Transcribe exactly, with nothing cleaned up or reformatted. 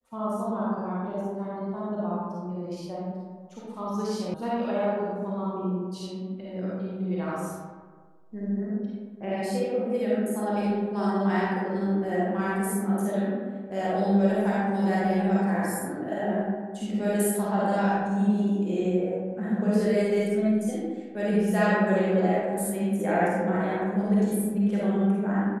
fazla marka var. Biraz internetten de baktım ya da işte çok fazla şey. Özellikle ayakkabı falan benim için e, önemli biraz. Hı hı. Ee, şey yapabilirim. Sana benim kullandığım ayakkabının e, markasını atarım. Ee, onun böyle farklı modellerine bakarsın. Ee, çünkü böyle sahada iyi bir e, başarı elde etmen için böyle güzel bir voleybol ayakkabısına ihtiyacım var. Yani bu konuda kesinlikle bana güven.